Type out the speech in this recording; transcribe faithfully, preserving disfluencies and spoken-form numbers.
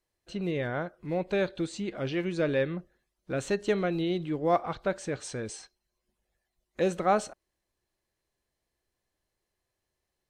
Athénéens montèrent aussi à Jérusalem la septième année du roi Artaxercès. Esdras